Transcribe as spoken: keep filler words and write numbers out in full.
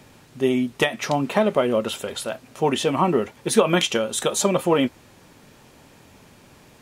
The Datron calibrator, I just fixed that, forty-seven hundred. It's got a mixture. It's got some of the fourteen